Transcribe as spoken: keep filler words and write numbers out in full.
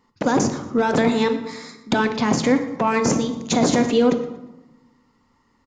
plus Rotherham, Doncaster, Barnsley, Chesterfield.